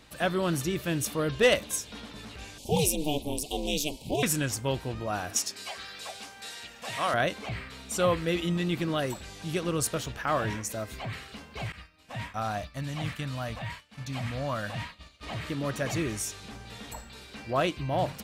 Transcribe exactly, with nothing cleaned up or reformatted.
everyone's defense for a bit. Poison vocals unleash a poisonous vocal blast. Alright. So maybe, and then you can like, you get little special powers and stuff. Uh, and then you can like, do more. Get more tattoos. White malt.